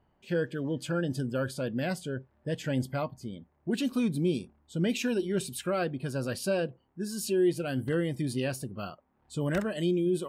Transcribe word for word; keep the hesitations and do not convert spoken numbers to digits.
character will turn into the dark side master that trains Palpatine, which includes me. So make sure that you're subscribed because, as I said, this is a series that I'm very enthusiastic about. So whenever any news